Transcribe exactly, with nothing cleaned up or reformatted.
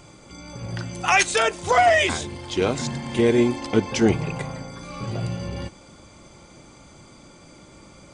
I said freeze! I'm just getting a drink.